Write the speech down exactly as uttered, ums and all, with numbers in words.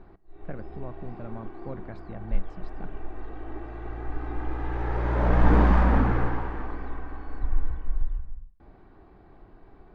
Tervetuloa kuuntelemaan podcastia metsästä.